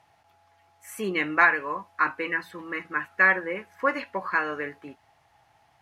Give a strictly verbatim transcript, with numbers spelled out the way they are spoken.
Sin embargo, apenas un mes más tarde fue despojado del título.